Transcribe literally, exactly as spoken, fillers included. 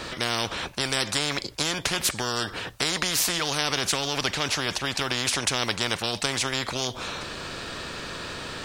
now in that game in Pittsburgh. A B C will have it. It's all over the country at three thirty Eastern Time. Again, if all things are equal,